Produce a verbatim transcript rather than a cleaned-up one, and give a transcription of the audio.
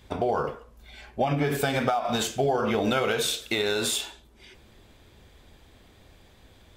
the board. One good thing about this board you'll notice is